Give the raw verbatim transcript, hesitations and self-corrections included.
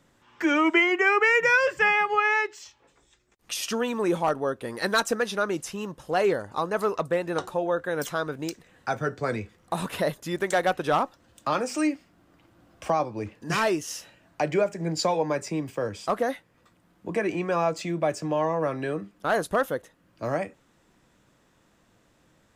Scooby-Dooby-Doo sandwich! Extremely hardworking, and not to mention I'm a team player. I'll never abandon a coworker in a time of need. I've heard plenty. Okay, do you think I got the job? Honestly, probably. Nice. I do have to consult with my team first. Okay. We'll get an email out to you by tomorrow around noon. All right, that's perfect. All right.